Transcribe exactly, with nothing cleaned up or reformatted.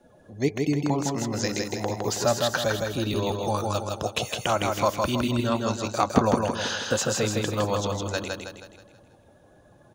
Victim Pulse mzidi kusubscribe ili kwanza kupokea taarifa pindi ninapozi upload. Na sasa hivi tunawazungumza